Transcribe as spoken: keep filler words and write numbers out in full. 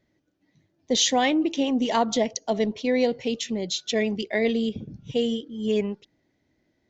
The shrine became the object of imperial patronage during the early Heian period.